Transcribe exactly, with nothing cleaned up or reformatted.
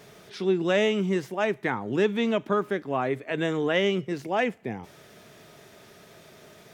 Actually laying his life down, living a perfect life, and then laying his life down.